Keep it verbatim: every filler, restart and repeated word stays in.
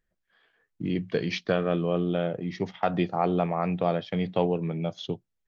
يبدأ يشتغل ولا يشوف حد يتعلم عنده علشان يطور من نفسه؟